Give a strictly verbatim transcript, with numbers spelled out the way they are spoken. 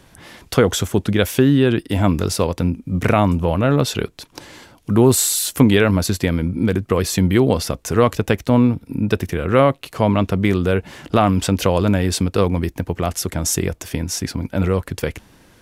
tar ju också fotografier i händelse av att en brandvarnare löser ut. Och då fungerar de här systemen väldigt bra i symbios. Att rökdetektorn detekterar rök, kameran tar bilder, larmcentralen är ju som ett ögonvittne på plats och kan se att det finns liksom en rökutveckling.